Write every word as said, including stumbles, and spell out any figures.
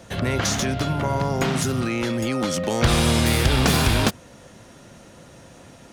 Next to the mausoleum he was born in.